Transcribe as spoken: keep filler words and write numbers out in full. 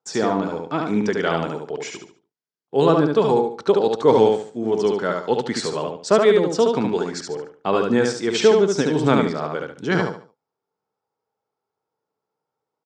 sociálneho a integrálneho počtu. Ohľadne toho, kto od koho v úvodzovkách odpisoval, sa viedol celkom dlhý spor, ale dnes je všeobecne uznaný záver, že ho